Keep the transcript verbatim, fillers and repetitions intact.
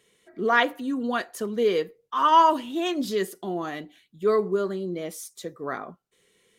life you want to live all hinges on your willingness to grow.